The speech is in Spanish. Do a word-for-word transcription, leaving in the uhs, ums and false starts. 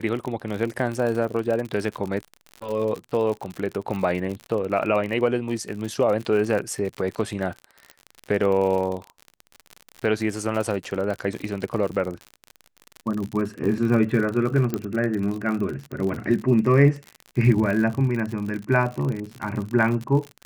frijol como que no se alcanza a desarrollar, entonces se come todo, todo completo con vaina y todo. La, la vaina igual es muy, es muy suave, entonces se, se puede cocinar. Pero, pero sí, esas son las habichuelas de acá y, y son de color verde. Bueno, pues esas habichuelas es lo que nosotros le decimos gandules. Pero bueno, el punto es que igual la combinación del plato es arroz blanco